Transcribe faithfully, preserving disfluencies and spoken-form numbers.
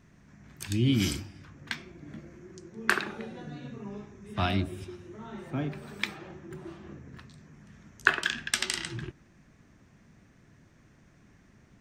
three, five, five,